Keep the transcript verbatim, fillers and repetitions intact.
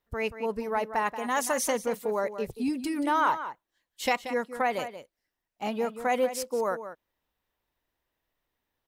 break. We'll be right back. And as I said before, if you do not check your credit and your credit score,